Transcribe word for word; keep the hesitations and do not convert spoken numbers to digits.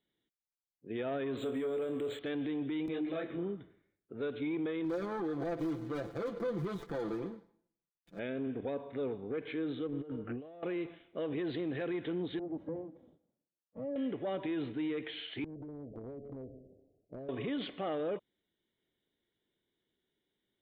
the eyes of your understanding being enlightened, that ye may know what is the hope of his calling, and what the riches of the glory of his inheritance in the saints, and what is the exceeding greatness of his power